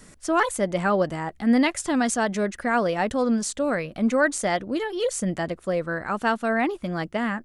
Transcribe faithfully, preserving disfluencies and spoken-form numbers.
So I said to hell with that, and the next time I saw George Crowley, I told him the story, and George said, "We don't use synthetic flavor, alfalfa or anything like that."